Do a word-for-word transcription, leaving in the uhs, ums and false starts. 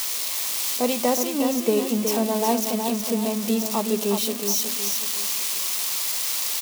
But it doesn't mean they internalize and implement these obligations.